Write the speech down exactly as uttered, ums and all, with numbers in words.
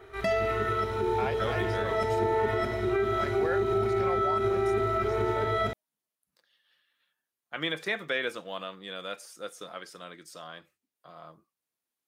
I, that would I be very interesting. Like, where, who's going to want Winston? I mean, if Tampa Bay doesn't want him, you know, that's that's obviously not a good sign. Um,